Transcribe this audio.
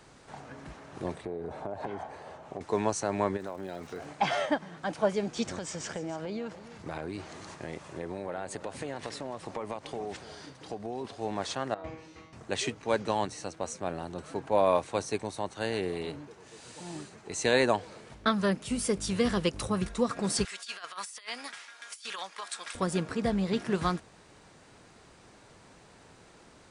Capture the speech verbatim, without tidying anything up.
Donc euh, on commence à moins bien dormir un peu. Un troisième titre, ce serait merveilleux. Bah oui, oui. Mais bon voilà, c'est pas fait, hein. Attention, hein, faut pas le voir trop, trop beau, trop machin. La, la chute pourrait être grande si ça se passe mal, hein. Donc faut pas, faut rester concentré et, et serrer les dents. Invaincu cet hiver avec trois victoires consécutives à Vincennes, s'il remporte son troisième prix d'Amérique le vingt.